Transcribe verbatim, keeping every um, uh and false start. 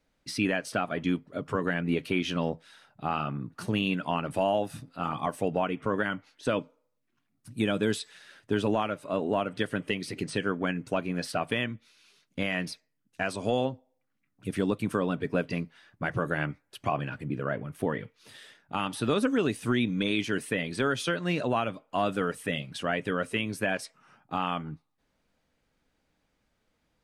see that stuff. I do program the occasional um, clean on Evolve, uh, our full body program. So, you know, there's there's a lot of a lot of different things to consider when plugging this stuff in. And as a whole, if you're looking for Olympic lifting, my program is probably not going to be the right one for you. Um, so those are really three major things. There are certainly a lot of other things, right? There are things that um,